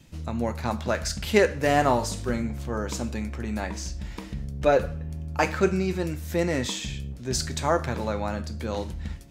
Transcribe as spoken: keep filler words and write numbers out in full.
a more complex kit, then I'll spring for something pretty nice. But I couldn't even finish this guitar pedal I wanted to build